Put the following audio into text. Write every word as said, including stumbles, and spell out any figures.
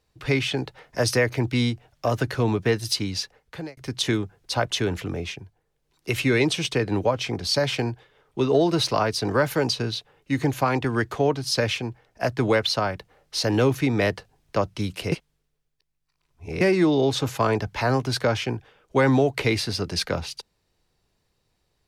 patient as there can be other comorbidities connected to type two inflammation. If you're interested in watching the session with all the slides and references, you can find a recorded session at the website sanofi med dot d k. Here you'll also find a panel discussion where more cases are discussed.